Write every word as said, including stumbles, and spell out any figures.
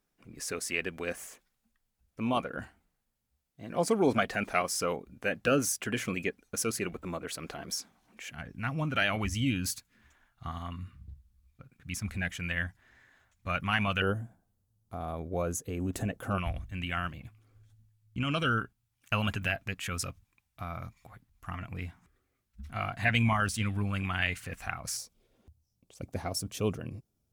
associated with the mother. And also rules my tenth house, so that does traditionally get associated with the mother sometimes. Which I, not one that I always used, um, but could be some connection there. But my mother uh, was a lieutenant colonel in the Army. You know, another element of that that shows up uh, quite prominently, uh, having Mars, you know, ruling my fifth house. It's like the house of children.